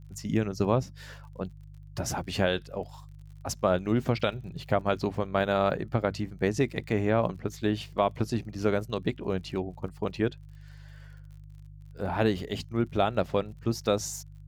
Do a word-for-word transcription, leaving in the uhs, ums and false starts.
differenzieren und sowas. Und das habe ich halt auch erstmal null verstanden. Ich kam halt so von meiner imperativen Basic-Ecke her und plötzlich war plötzlich mit dieser ganzen Objektorientierung konfrontiert. Da hatte ich echt null Plan davon. Plus, dass